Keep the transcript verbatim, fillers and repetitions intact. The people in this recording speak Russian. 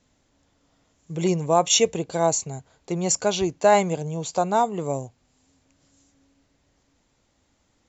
блин вообще прекрасно ты мне скажи таймер не устанавливал